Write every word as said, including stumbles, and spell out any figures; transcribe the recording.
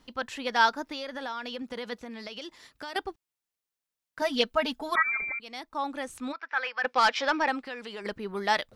கைப்பற்றியதாக தேர்தல் ஆணையம் தெரிவித்த நிலையில் கருப்பு எப்படி கூற என காங்கிரஸ் மூத்த தலைவர் ப சிதம்பரம் கேள்வி எழுப்பியுள்ளார்.